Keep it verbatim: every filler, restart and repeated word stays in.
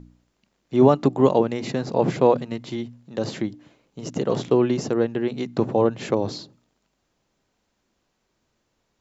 we want to grow our nation's offshore energy industry instead of slowly surrendering it to foreign shores